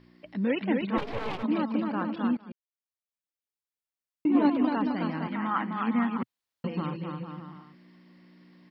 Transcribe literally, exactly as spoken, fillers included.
အမေရိကန်ပြည်ထောင်စုကုလသမဂ္ဂခီးကုလသမဂ္ဂဆိုင်ရာမြန်မာအမြဲတမ်း